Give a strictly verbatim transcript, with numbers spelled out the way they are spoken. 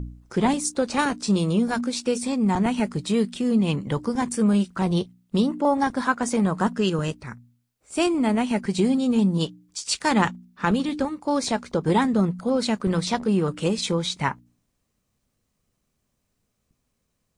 クライストチャーチに入学してせんななひゃくじゅうきゅうねんろくがつむいかに民法学博士の学位を得た。せんななひゃくじゅうにねんに父からハミルトン公爵とブランドン公爵の爵位を継承した。